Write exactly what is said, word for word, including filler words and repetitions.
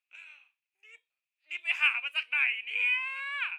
นี่นี่ไปหามาจากไหนเนี่ย